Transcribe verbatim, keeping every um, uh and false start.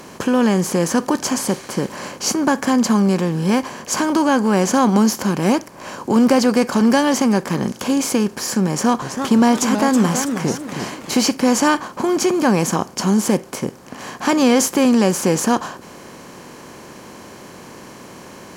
플로렌스에서 꽃차 세트, 신박한 정리를 위해 상도 가구에서 몬스터렉, 온 가족의 건강을 생각하는 K-세이프 숨에서 비말 차단 마스크, 주식회사 홍진경에서 전 세트, 한일 스테인레스에서